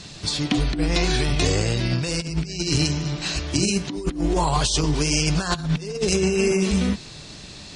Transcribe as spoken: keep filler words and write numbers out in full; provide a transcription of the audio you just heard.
She could rain, rain. Then maybe it would wash away my pain.